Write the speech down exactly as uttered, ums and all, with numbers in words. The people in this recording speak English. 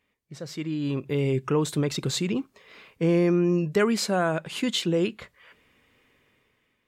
It's a city uh, close to Mexico City. Um, there is a huge lake.